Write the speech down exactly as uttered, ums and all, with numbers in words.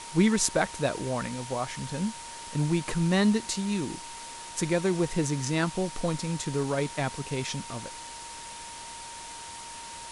We respect that warning of Washington, and we commend it to you, together with his example pointing to the right application of it.